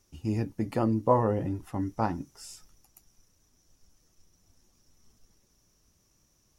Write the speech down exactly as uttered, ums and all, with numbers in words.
He had begun borrowing from banks.